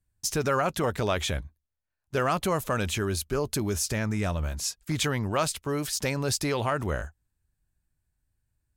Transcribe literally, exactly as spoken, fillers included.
to their outdoor collection. Their outdoor furniture is built to withstand the elements, featuring rust-proof stainless steel hardware.